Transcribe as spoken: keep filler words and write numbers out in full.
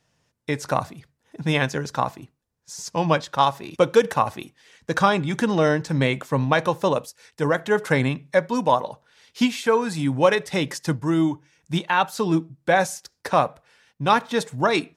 It's coffee. The answer is coffee. So much coffee, but good coffee. The kind you can learn to make from Michael Phillips, Director of Training at Blue Bottle. He shows you what it takes to brew the absolute best cup, not just right,